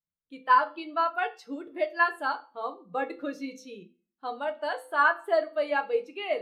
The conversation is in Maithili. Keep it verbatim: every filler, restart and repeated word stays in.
किताब किनबा पर छूट भेटलासँ हम बड्ड खुशी छी। हमर तऽ सात सए रुपैया बचि गेल।